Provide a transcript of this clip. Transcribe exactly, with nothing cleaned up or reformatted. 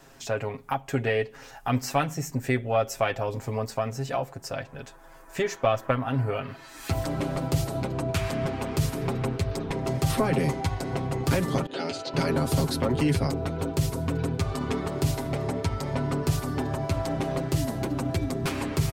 Veranstaltung Up to Date am zwanzigsten Februar zweitausendfünfundzwanzig aufgezeichnet. Viel Spaß beim Anhören. Friday, ein Podcast deiner Volksbank Jever.